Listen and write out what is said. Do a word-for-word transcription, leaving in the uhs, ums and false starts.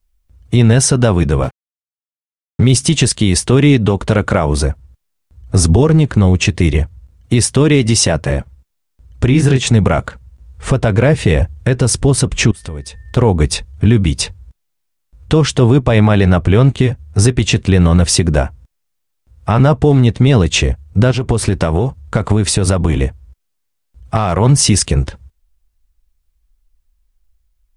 Инесса Давыдова. Мистические истории доктора Краузе. Сборник ноу четыре. История десятая. Призрачный брак. Фотография – это способ чувствовать, трогать, любить. То, что вы поймали на пленке, запечатлено навсегда. Она помнит мелочи, даже после того, как вы все забыли. Аарон Сискинд.